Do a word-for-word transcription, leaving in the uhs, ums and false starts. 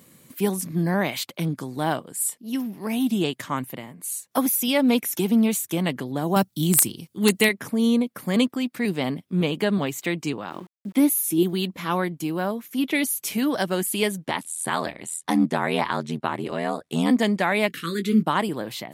feels nourished and glows. You radiate confidence. Osea makes giving your skin a glow up easy with their clean, clinically proven Mega Moisture Duo. This seaweed-powered duo features two of Osea's best sellers, Undaria Algae Body Oil and Undaria Collagen Body Lotion.